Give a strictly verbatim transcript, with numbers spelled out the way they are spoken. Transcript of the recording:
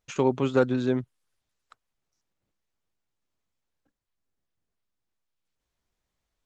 Je te repose la deuxième.